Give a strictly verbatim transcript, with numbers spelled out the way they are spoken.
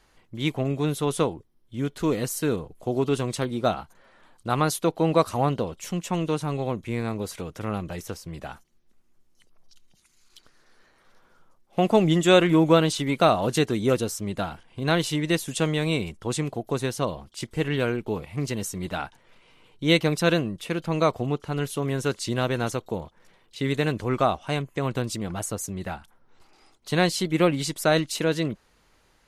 미 공군 소속 유 투 에스 고고도 정찰기가 남한 수도권과 강원도, 충청도 상공을 비행한 것으로 드러난 바 있었습니다. 홍콩 민주화를 요구하는 시위가 어제도 이어졌습니다. 이날 시위대 수천 명이 도심 곳곳에서 집회를 열고 행진했습니다. 이에 경찰은 최루탄과 고무탄을 쏘면서 진압에 나섰고 시위대는 돌과 화염병을 던지며 맞섰습니다. 지난 십일월 이십사일 치러진